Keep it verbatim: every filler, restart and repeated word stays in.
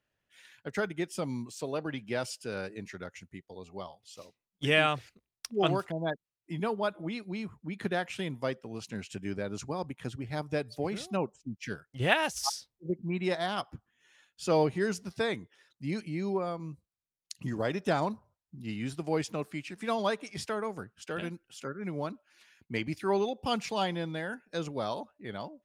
I've tried to get some celebrity guest uh, introduction people as well. So yeah, we'll um, work on that. You know what? We we we could actually invite the listeners to do that as well, because we have that voice true. note feature. Yes, Civic Media app. So here's the thing: you you um you write it down. You use the voice note feature. If you don't like it, you start over. Start yeah. in, start a new one. Maybe throw a little punchline in there as well. You know,